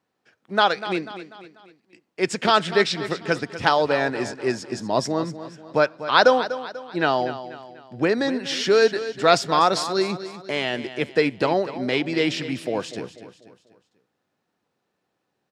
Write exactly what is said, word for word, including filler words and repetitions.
Not, a, I mean, it's a contradiction because the Taliban is, is, is Muslim, but I don't, you know, women should dress modestly, and if they don't, maybe they should be forced to.